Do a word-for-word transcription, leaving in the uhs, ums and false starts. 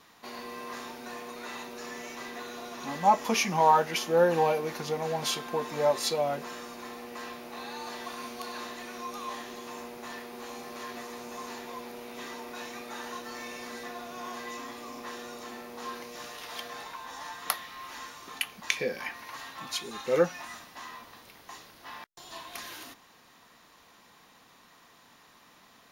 I'm not pushing hard, just very lightly because I don't want to support the outside. Okay, that's a little better.